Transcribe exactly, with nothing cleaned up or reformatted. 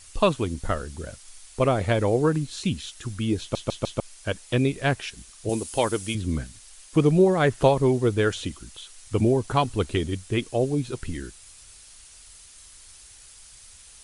puzzling paragraph, but I had already ceased to be astonished at any action on the part of these men, for the more I thought over their secrets, the more complicated they always appeared.